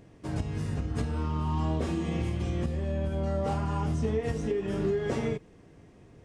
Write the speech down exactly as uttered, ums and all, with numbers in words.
I'll be here, I tasted it.